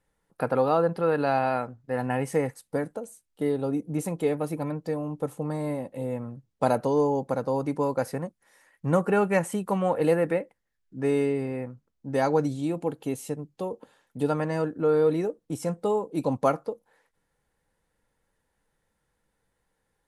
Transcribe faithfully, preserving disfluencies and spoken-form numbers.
catalogado dentro de la, de las narices expertas, que lo di- dicen que es básicamente un perfume em, para todo, para todo tipo de ocasiones. No creo que así como el E D P de, de Agua di Gio, porque siento, yo también he ol- lo he olido y siento y comparto.